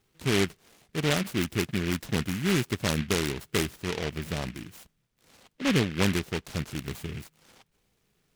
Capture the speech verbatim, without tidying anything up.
Third, it'll actually take nearly twenty years to find burial space for all the zombies. What a wonderful country this is.